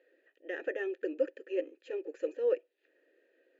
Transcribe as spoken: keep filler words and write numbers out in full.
đã và đang từng bước thực hiện trong cuộc sống xã hội.